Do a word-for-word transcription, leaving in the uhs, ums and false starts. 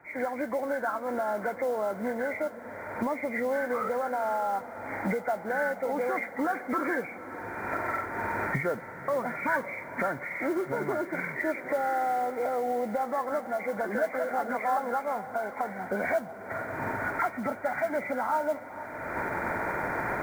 في انفي كورني نعمل جاتو بنينيشر مصر جويلي دوانا دي تابلات وشوف ثلاث برغيف جد اوه ثانكس ثانكس شفت ودابا غلطنا كده الحب اكبر تحدي في العالم